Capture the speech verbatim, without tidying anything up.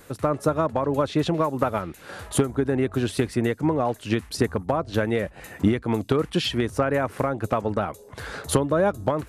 станцияға баруға шешім қабылдаған. Сөмкеден екі жүз сексен екі мың алты жүз жетпіс екі бат және екі мың төрт жүз Швейцария франкі табылды. Сондай-ақ банк